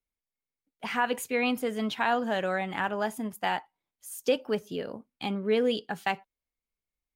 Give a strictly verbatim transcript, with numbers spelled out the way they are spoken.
have experiences in childhood or in adolescence that stick with you and really affect